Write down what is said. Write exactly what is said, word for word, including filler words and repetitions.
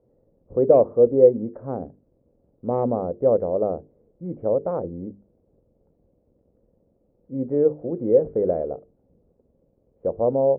回到河边一看，妈妈钓着了一条大鱼。一只蝴蝶飞来了，小花猫